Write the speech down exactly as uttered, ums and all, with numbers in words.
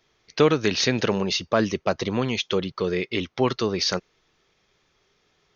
Director del Centro Municipal de Patrimonio Histórico de El Puerto de Santa Cruz.